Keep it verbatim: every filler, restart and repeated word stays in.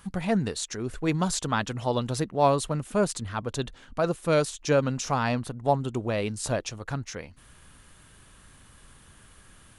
comprehend this truth, we must imagine Holland as it was when first inhabited by the first German tribes that wandered away in search of a country.